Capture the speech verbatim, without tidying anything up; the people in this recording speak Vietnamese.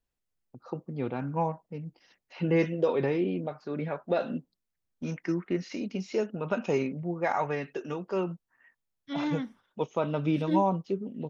không có nhiều đồ ăn ngon nên nên đội đấy mặc dù đi học bận, nghiên cứu tiến sĩ tiến siếc mà vẫn phải mua gạo về tự nấu cơm. Ừm. Một phần là vì nó ngon chứ cũng một